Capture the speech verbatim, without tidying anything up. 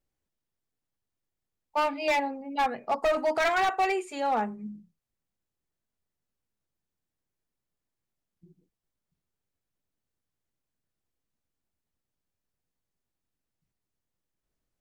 Corrieron de una vez. O convocaron a la policía o algo.